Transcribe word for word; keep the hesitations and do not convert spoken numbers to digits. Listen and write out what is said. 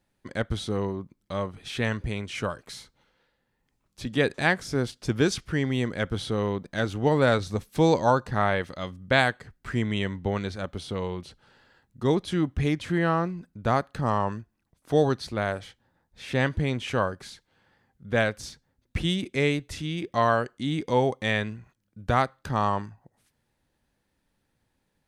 episode of Champagne Sharks. To get access to this premium episode, as well as the full archive of back premium bonus episodes, go to patreon.com forward slash Champagne Sharks. That's P-A-T-R-E-O-N dot com